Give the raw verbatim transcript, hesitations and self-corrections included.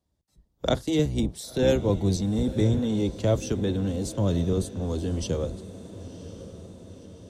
وقتی یه هیپستر با گزینه‌ای بین یک کفش بدون اسم و آدیداس مواجه می‌شود